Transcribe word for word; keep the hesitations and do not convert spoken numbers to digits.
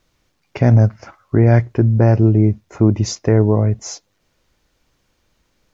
Kenneth reacted badly to the steroids.